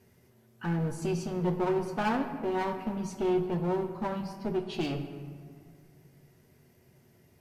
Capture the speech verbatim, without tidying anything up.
And seizing the boy's bag, the alchemist gave the gold coins to the chief.